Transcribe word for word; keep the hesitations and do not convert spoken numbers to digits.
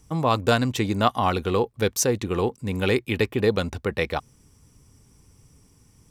വാഗ്ദാനം ചെയ്യുന്ന ആളുകളോ വെബ്സൈറ്റുകളോ നിങ്ങളെ ഇടയ്ക്കിടെ ബന്ധപ്പെട്ടേക്കാം.